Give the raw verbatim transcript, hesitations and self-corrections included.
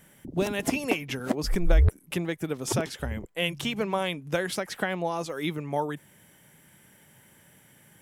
when a teenager was convict, convicted of a sex crime. And keep in mind, their sex crime laws are even more ridiculous.